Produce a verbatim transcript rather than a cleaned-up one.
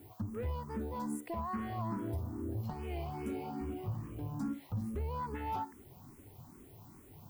breathe in the sky, feel, feel it.